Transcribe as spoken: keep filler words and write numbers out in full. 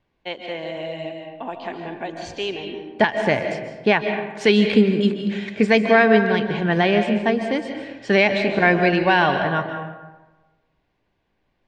At the, oh, I can't remember, it's the stamen. That's it, yeah. So you can, because they grow in like the Himalayas and places, so they actually grow really well and are